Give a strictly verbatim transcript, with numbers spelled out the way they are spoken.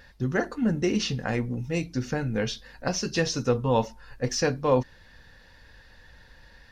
The recommendation I would make to vendors, as suggested above, accept both